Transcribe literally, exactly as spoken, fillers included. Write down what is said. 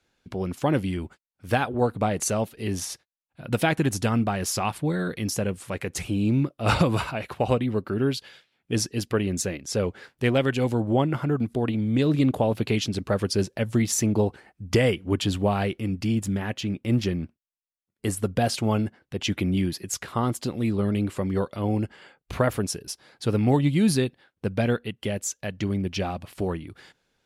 people in front of you, that work by itself is the fact that it's done by a software instead of like a team of high quality recruiters is, is pretty insane. So they leverage over one hundred forty million qualifications and preferences every single day, which is why Indeed's matching engine is the best one that you can use. It's constantly learning from your own preferences. So the more you use it, the better it gets at doing the job for you.